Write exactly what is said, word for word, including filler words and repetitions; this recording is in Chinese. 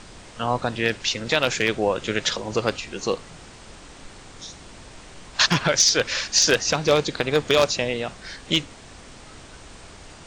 然后感觉平价的水果就是橙子和橘子。是是，香蕉就肯定跟不要钱一样，一